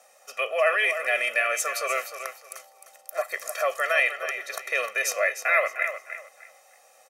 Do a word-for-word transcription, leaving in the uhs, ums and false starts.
But what I really think I need now is some sort of rocket-propelled grenade. What if you just peel it this way? It's out of me.